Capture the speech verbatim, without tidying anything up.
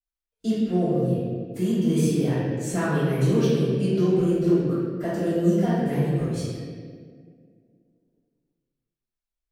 И помни, ты для себя самый надежный и добрый друг, который никогда не бросит.